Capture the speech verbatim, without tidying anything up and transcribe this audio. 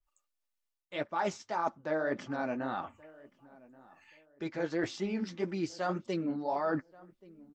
if I stop there, it's not enough. Because there seems to be something large